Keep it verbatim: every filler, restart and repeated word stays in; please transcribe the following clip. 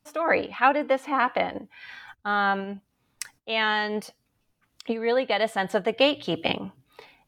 story. How did this happen? Um, and you really get a sense of the gatekeeping.